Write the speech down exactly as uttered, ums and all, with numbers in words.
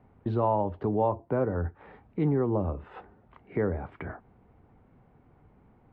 Resolve to walk better in your love hereafter.